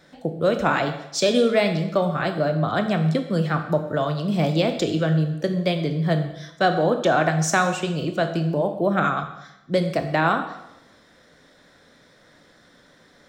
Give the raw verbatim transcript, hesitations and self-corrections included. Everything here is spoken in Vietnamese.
Cuộc đối thoại sẽ đưa ra những câu hỏi gợi mở nhằm giúp người học bộc lộ những hệ giá trị và niềm tin đang định hình và bổ trợ đằng sau suy nghĩ và tuyên bố của họ. Bên cạnh đó,